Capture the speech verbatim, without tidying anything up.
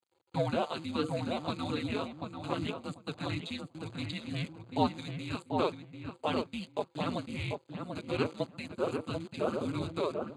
थोड्या आदिवासींनी बनवलेल्या स्थानिक हस्तकलेची हस्तकलेची ही अद्वितीय असतात आणि ती आपल्यामध्ये सकारात्मकतेचा संचार घडवतात.